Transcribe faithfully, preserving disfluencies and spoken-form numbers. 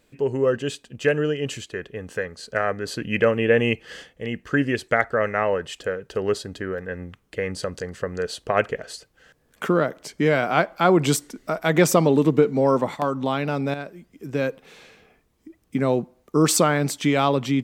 people who are just generally interested in things. Um, this you don't need any any previous background knowledge to to listen to and, and gain something from this podcast. Correct. Yeah, I, I would just, I guess I'm a little bit more of a hard line on that, that, you know, earth science, geology,